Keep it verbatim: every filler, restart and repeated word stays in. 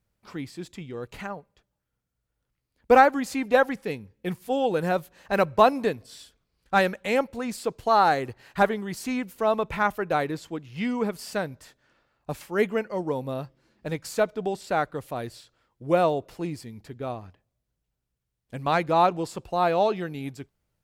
increases to your account. But I've received everything in full and have an abundance. I am amply supplied, having received from Epaphroditus what you have sent, a fragrant aroma, an acceptable sacrifice, well pleasing to God. And my God will supply all your needs